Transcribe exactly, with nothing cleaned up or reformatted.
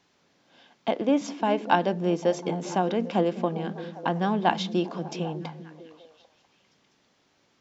At least five other blazes in Southern California are now largely contained.